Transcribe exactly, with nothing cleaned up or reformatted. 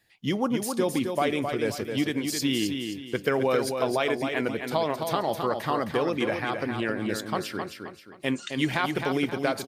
You wouldn't, you wouldn't still be fighting, fighting for this if you didn't, you didn't see that there was, that there was a light at the end of the tunnel, tunnel for accountability to happen here in this country. And, and you have to believe that that's